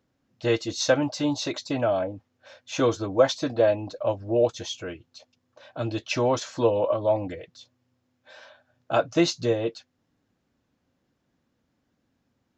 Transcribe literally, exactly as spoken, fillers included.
dated seventeen sixty-nine, shows the western end of Water Street and the Chores flow along it. At this date,